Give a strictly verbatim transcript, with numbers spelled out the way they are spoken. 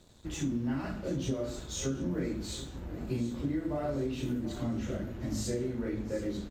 To not adjust certain rates in clear violation of this contract and set a rate that is